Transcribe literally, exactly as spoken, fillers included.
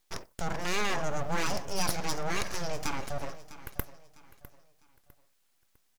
Tornà a l'Uruguai i es graduà en literatura.